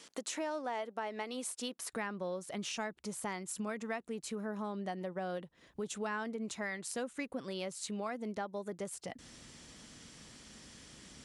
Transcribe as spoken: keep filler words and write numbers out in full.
The trail led by many steep scrambles and sharp descents more directly to her home than the road, which wound and turned so frequently as to more than double the distance.